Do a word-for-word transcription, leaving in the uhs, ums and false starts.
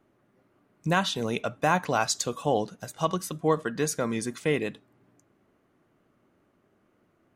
Nationally, a backlash took hold as public support for disco music faded.